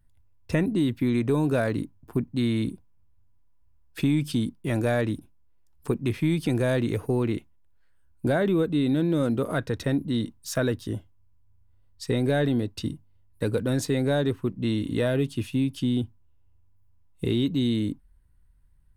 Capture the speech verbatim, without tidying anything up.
Tanɗi firi dow ngari fuɗɗi fiyuuki e ngari, fuɗɗi fiyuuki ngari e hore. Ngari waɗi nonno do'ata tanɗi salaake, sai ngari metti. Daga ɗon sai ngari fuɗɗi yaruuki fiyuuki e yiɗi